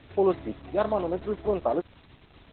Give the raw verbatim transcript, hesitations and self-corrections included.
folosit, iar manometrul frontal